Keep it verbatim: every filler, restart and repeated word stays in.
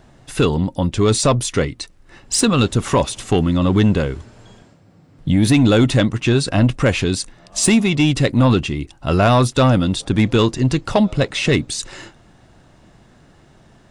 film onto a substrate, similar to frost forming on a window. Using low temperatures and pressures, C V D technology allows diamond to be built into complex shapes